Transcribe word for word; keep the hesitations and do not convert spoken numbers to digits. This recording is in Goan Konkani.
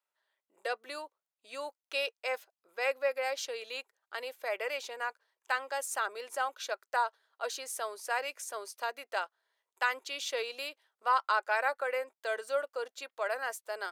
डब्ल्यू यू के एफ वेगवेगळ्या शैलींक आनी फेडरेशनाक तांकां सामील जावंक शकता अशी संवसारीक संस्था दिता, तांची शैली वा आकारा कडेन तडजोड करची पडनासतना.